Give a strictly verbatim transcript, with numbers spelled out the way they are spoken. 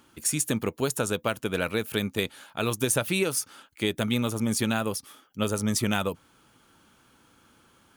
Existen propuestas de parte de la red frente a los desafíos que también nos has mencionado, nos has mencionado.